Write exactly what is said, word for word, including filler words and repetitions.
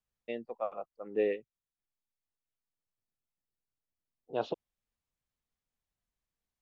えんとかだったんで、いや、そ